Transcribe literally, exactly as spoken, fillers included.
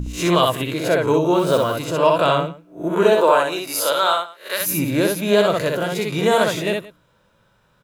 पश्चिम आफ्रिकेच्या डोगोन जमातीच्या लोकांक उगड्या दोळ्यांनी दिसना ते सिरियस बी ह्या नखेत्रांचें गिन्यान आशिल्लें